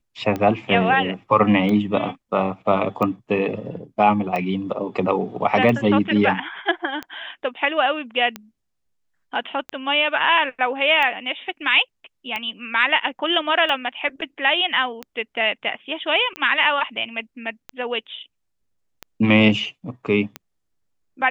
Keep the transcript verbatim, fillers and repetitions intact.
شغال يا في ولد. فرن عيش بقى، مم. ف- فكنت بعمل عجين بقى وكده ده وحاجات انت زي شاطر دي بقى. يعني. طب حلو قوي بجد. هتحط ميه بقى لو هي نشفت معاك، يعني معلقه كل مره لما تحب تلين او تت- تقسيها شويه، معلقه واحده يعني، ما ما تزودش. ماشي اوكي.